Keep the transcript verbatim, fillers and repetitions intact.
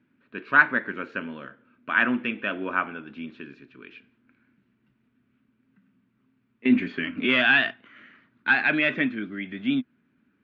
The track records are similar, but I don't think that we'll have another Gene Chizik situation. Interesting. Yeah, I, I, I mean, I tend to agree. The Gene